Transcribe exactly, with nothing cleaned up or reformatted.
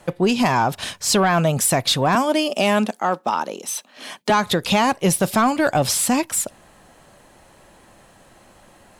we have surrounding sexuality and our bodies. Doctor Kat is the founder of Sex